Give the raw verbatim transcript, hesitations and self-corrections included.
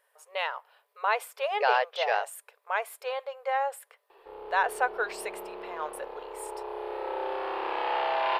Now, my standing gotcha. desk, my standing desk, that sucker's sixty pounds at least.